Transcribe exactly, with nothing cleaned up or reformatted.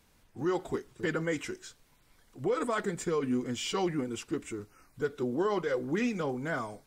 Real quick. Okay, the Matrix. What if I can tell you and show you in the scripture that the world that we know now